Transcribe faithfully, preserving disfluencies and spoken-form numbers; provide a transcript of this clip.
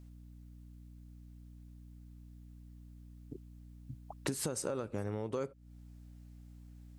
كنت لسه هسألك يعني موضوع